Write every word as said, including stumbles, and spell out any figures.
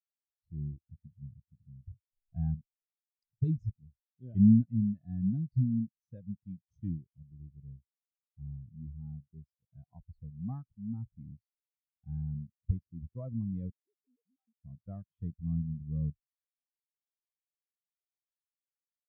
to I think not to develop it. Um, basically, yeah. in in uh, nineteen seventy-two, I believe it is, uh, you had this uh, officer Mark Matthews. Um, basically, was driving along the out, saw a dark shaped line in the road.